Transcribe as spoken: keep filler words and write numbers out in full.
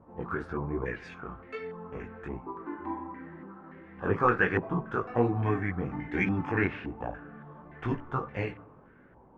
E questo universo è te. Ricorda che tutto è in movimento, in crescita. Tutto è